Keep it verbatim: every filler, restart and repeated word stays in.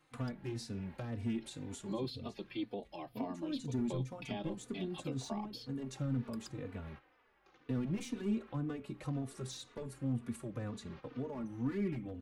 practice and bad hips and all sorts Most of things. Most of the people are farmers. What I'm trying to do is I'm trying to boast the ball to the side and then turn and boast it again. Now initially I make it come off the both walls before bouncing, but what I really want